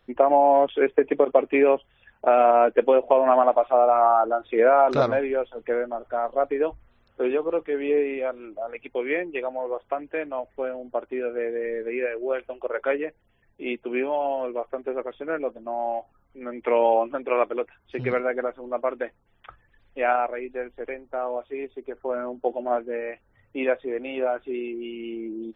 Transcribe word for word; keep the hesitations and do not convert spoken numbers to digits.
Estamos este tipo de partidos, uh, te puede jugar una mala pasada la, la ansiedad, claro. los nervios, el querer marcar rápido. Pero yo creo que vi al, al equipo bien, llegamos bastante, no fue un partido de, de, de ida y vuelta, un correcalle, y tuvimos bastantes ocasiones en lo que no, no entró no entró la pelota. Sí que es verdad que la segunda parte, ya a raíz del setenta o así, sí que fue un poco más de idas y venidas y,